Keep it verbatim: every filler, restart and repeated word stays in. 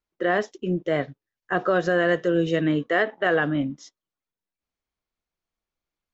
contrast intern a causa de l'heterogeneïtat d'elements.